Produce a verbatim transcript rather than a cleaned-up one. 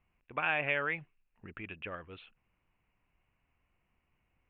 "Goodbye, Harry," repeated Jarvis.